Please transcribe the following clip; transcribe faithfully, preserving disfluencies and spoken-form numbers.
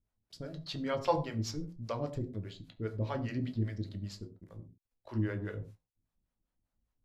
sanki kimyasal gemisi daha teknolojik ve daha yeni bir gemidir gibi hissettim ben kuruya göre.